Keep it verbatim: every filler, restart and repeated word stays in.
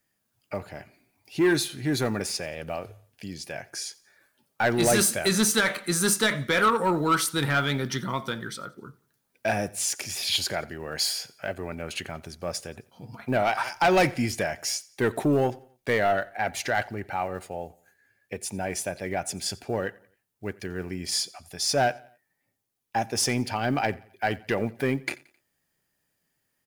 Okay. Here's here's what I'm going to say about these decks. I is like this, them. Is this deck is this deck better or worse than having a Jegantha in your sideboard? Uh, it's, it's just got to be worse. Everyone knows Jegantha's busted. Oh my no, I, I like these decks. They're cool. They are abstractly powerful. It's nice that they got some support with the release of the set. At the same time, I I don't think